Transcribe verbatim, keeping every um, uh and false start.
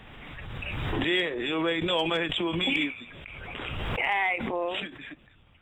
Yeah, you already know. I'm gonna hit you immediately. All right, boy.